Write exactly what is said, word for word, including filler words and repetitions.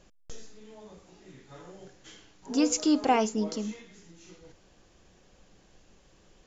детские праздники